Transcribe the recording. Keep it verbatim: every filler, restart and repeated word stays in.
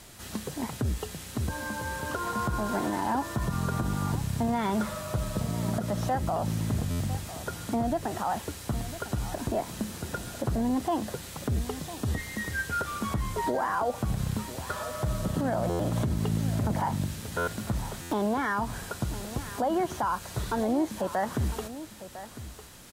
We'll bring that out. And then put the circles in a different color. So here, put them in the pink. Wow. Really neat. Okay. And now, lay your socks on the newspaper